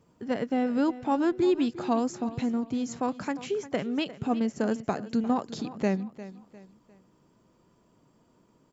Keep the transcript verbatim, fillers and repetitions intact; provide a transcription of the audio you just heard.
That there will probably be calls for penalties for countries that make promises but do not keep them.